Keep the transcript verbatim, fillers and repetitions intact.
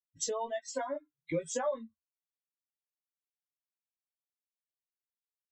Until next time, good selling.